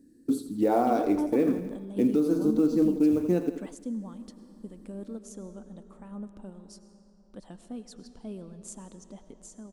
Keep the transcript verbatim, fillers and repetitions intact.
ya extremo. Entonces nosotros decíamos, pero imagínate. Dressed in white, with a girdle of silver and a crown of pearls, but her face was pale and sad as death itself.